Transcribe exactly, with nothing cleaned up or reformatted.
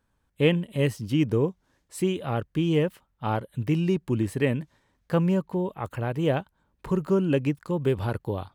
N S G ᱫᱚ ᱥᱤ ᱟᱨ P F ᱟᱨ Delhi police ᱨᱮᱱ ᱠᱟᱹᱢᱤᱭᱟᱹ ᱠᱚ ᱟᱠᱷᱲᱟ ᱨᱮᱭᱟᱜ ᱯᱷᱩᱨᱜᱟᱹᱞ ᱞᱟᱹᱜᱤᱫ ᱠᱚ ᱵᱮᱣᱦᱟᱨ ᱠᱚᱣᱟ ᱾